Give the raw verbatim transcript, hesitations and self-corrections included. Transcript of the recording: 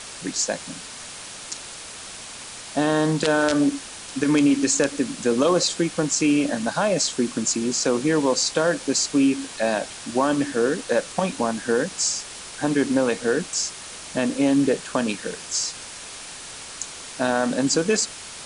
every second. And um, then we need to set the, the lowest frequency and the highest frequency. So here we'll start the sweep at one hertz, at zero point one hertz, one hundred millihertz, and end at twenty hertz. Um, and so this